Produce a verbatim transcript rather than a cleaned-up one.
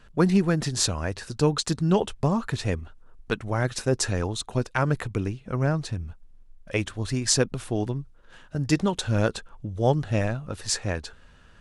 When he went inside, the dogs did not bark at him, but wagged their tails quite amicably around him, ate what he set before them, and did not hurt one hair of his head.